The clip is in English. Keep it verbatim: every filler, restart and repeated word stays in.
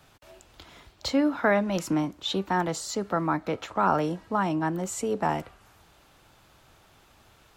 To her amazement, she found a supermarket trolley lying on the seabed.